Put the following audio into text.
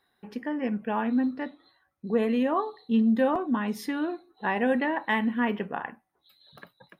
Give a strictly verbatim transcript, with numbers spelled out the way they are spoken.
Political employment at Gwalior, Indore, Mysore, Baroda and Hyderabad.